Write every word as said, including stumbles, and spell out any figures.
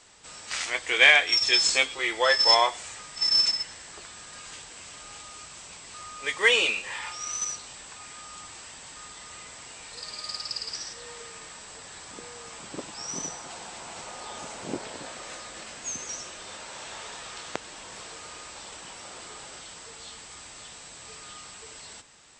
After that, you just simply wipe off the green.